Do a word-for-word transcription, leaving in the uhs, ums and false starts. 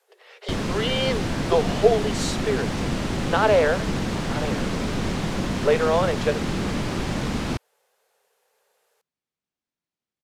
He breathed the Holy Spirit, not air, not air. Later on in Genesis.